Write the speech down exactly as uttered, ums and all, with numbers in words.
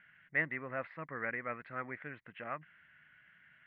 Mandy will have supper ready by the time we finish the job.